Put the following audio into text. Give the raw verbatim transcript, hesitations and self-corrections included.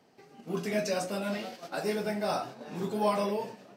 పూర్తిగా చేస్తానని, అదేవిధంగా మురుకువాడలో